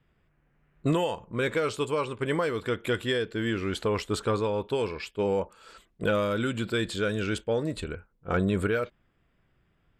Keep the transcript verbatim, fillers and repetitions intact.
Но, мне кажется, тут важно понимать, вот как, как я это вижу из того, что ты сказала тоже, что э, люди-то эти, они же исполнители, они вряд ли